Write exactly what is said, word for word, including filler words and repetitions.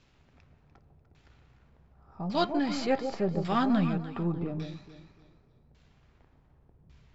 Холодное сердце два на ютубе.